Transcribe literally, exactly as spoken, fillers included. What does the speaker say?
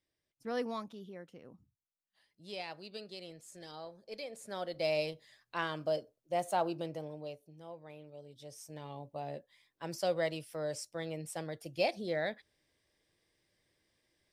It's really wonky here too. Yeah, we've been getting snow. It didn't snow today, um, but that's all we've been dealing with. No rain, really, just snow. But I'm so ready for spring and summer to get here.